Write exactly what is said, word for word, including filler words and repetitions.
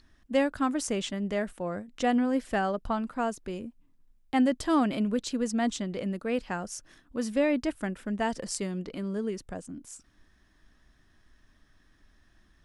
Their conversation, therefore, generally fell upon Crosbie, and the tone in which he was mentioned in the great house was very different from that assumed in Lily's presence.